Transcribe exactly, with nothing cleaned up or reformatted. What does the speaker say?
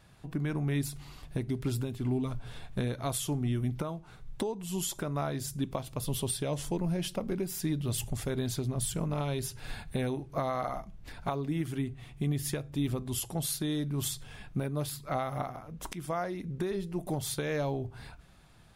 No primeiro mês é, que o presidente Lula é, assumiu. Então, todos os canais de participação social foram restabelecidos, as conferências nacionais, é, a, a livre iniciativa dos conselhos, né, nós, a, que vai desde o Conselho